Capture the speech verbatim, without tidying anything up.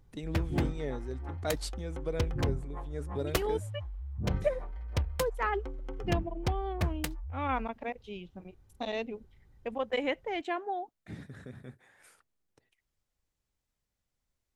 tem luvinhas, ele tem patinhas brancas, luvinhas brancas. Coisa linda, mamãe. Ah, não acredito, amigo. Sério. Eu vou derreter de amor.